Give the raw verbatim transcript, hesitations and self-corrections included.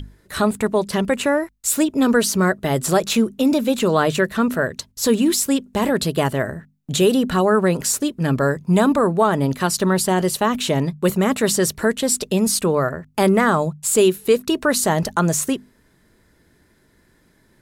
Comfortable temperature? Sleep Number Smart Beds let you individualize your comfort, so you sleep better together. J D Power ranks Sleep Number number one in customer satisfaction with mattresses purchased in-store. And now, save fifty percent on the Sleep